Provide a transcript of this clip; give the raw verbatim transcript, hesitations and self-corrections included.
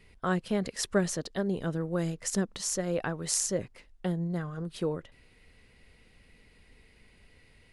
I can't express it any other way except to say I was sick, and now I'm cured.